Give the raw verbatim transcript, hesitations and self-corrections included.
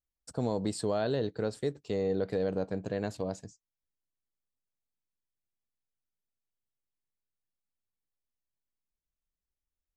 como visual el CrossFit que lo que de verdad te entrenas o haces.